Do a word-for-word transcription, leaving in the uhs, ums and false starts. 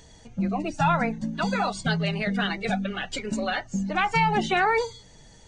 You're gonna be sorry. Don't get all snuggly in here trying to get up in my chicken fillets. Did I say I was sharing?